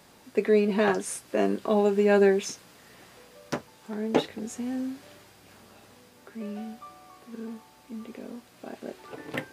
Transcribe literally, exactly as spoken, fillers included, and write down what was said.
the green has than all of the others. Orange comes in, green, blue, indigo, violet.